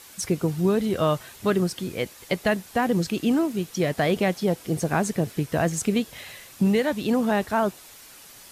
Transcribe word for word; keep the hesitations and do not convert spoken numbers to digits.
skal gå hurtigt, og hvor det måske, at, at der, der er det måske endnu vigtigere, at der ikke er de her interessekonflikter. Altså skal vi ikke netop i endnu højere grad